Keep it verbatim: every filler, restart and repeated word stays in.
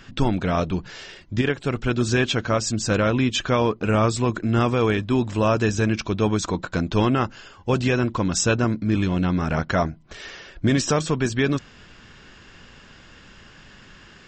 tom gradu. Direktor preduzeća Kasim Sarajlić kao razlog naveo je dug vlade Zeničko-Dobojskog kantona od jedan zarez sedam miliona maraka. Ministarstvo bezbjednosti